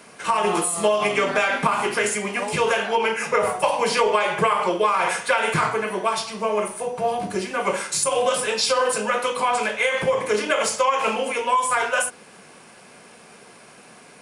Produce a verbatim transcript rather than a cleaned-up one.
Hollywood smug in your back pocket. Tracy, when you killed that woman, where the fuck was your white Bronco? Why? Johnny Cochran never watched you run with a football because you never sold us insurance and rental cars in the airport because you never starred in a movie alongside Les